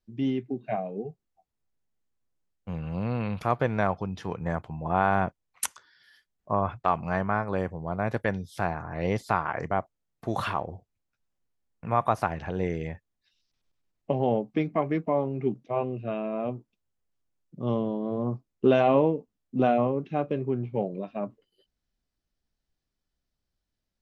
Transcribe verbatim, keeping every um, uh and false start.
B ภูเขาอืมถ้าเป็นแนวคุณฉุนเนี่ยผมว่าอ๋อตอบง่ายมากเลยผมว่าน่าจะเป็นสายสายแบบภูเขามากกว่าสายทะเลโอ้โหปิงปองปิงปองถูกต้องครับอ๋อแล้วแล้วถ้าเป็นคุณชงล่ะครับ